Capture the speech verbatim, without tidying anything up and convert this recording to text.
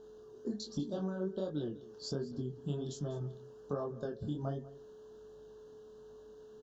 "It's the Emerald Tablet," said the Englishman, proud that he might